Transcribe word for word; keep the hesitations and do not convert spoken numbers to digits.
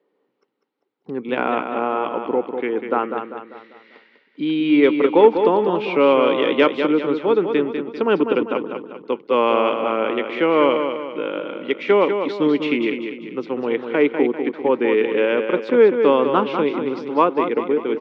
для обробки даних. І прикол в тому, що я, я абсолютно згоден, тим, це має бути рентабельно. Тобто, якщо, якщо існуючі, назвемо їх, high-code підходи працюють, то нащо інвестувати і робити